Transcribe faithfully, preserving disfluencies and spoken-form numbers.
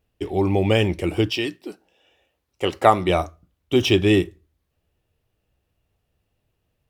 au moment qu'elle hutchet, qu'elle cambia tocede